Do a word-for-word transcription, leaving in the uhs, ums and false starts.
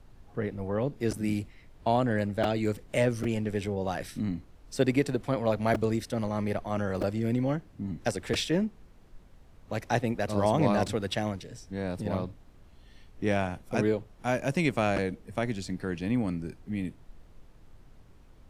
right in the world is the honor and value of every individual life. Mm. So to get to the point where like my beliefs don't allow me to honor or love you anymore mm. as a Christian, like I think that's oh, wrong, that's and that's where the challenge is. Yeah, that's wild. Know? Yeah, for I, real. I, I think if I if I could just encourage anyone that I mean,